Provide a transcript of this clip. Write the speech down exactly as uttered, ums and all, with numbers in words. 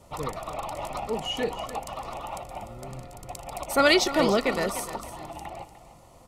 Where? Oh shit! Somebody should come look at this.